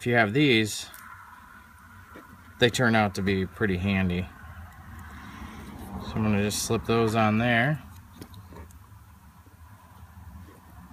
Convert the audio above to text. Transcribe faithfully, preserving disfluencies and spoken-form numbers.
if you have these, they turn out to be pretty handy. So I'm going to just slip those on there.